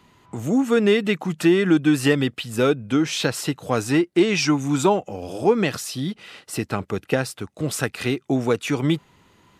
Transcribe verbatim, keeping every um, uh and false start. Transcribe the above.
Vous venez d'écouter le deuxième épisode de Chassé-Croisé et je vous en remercie. C'est un podcast consacré aux voitures mythiques.